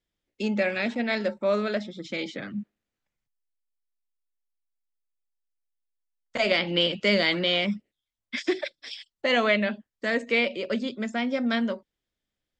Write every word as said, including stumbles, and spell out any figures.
International de Football Association. Te gané, te gané. Pero bueno, ¿sabes qué? Oye, me están llamando.